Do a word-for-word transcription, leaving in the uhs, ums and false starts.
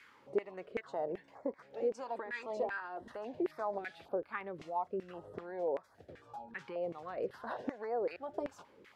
did in the kitchen. You did a great job. Thank you so much for kind of walking me through a day in the life. Really. Well, thanks.